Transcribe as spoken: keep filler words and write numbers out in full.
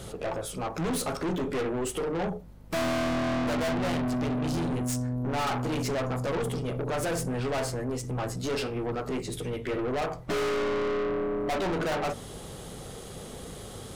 это на плюс открытую первую струну. Добавляем теперь мизинец на третий лад на второй струне. Указательный желательно не снимать. Держим его на третьей струне первый лад. Потом играем от...